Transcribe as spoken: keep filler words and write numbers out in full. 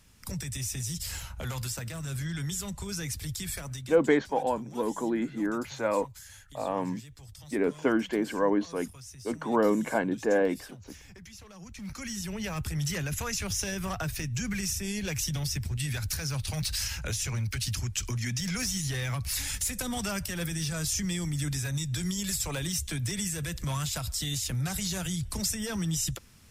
ont été saisis lors de sa garde à vue. Le mis en cause a expliqué faire des no baseball on locally here, so um, you know, Thursdays are always like a grown kind of day. Et puis sur la route, une collision hier après-midi à La Forêt-sur-Sèvre a fait deux blessés. L'accident s'est produit vers treize heures trente sur une petite route au lieu dit Lozisière. C'est un mandat qu'elle avait déjà assumé au milieu des années deux mille sur la liste d'Elisabeth Morin-Chartier. Marie Jarry, conseillère municipale.